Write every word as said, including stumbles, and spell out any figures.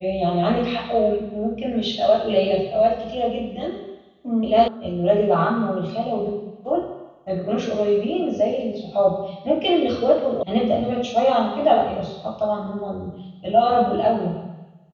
يعني عندك حق، وممكن مش في اوقات قليله، في اوقات كتيره جدا مم. لا الولاد العم والخاله ودول ما بيكونوش قريبين زي الصحاب. ممكن الاخوات والأ- هنبدا نبعد شويه عن كده، لا يبقى الصحاب طبعا هم ال- الاقرب والاولى.